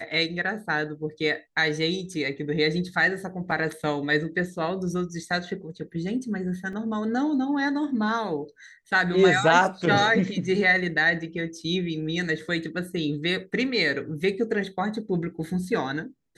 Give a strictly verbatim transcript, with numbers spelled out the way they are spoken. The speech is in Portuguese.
É engraçado, porque a gente aqui do Rio, a gente faz essa comparação, mas o pessoal dos outros estados ficou tipo, gente, mas isso é normal. Não, não é normal, sabe? O maior Exato. choque de realidade que eu tive em Minas foi, tipo assim, ver, primeiro, ver que o transporte público funciona.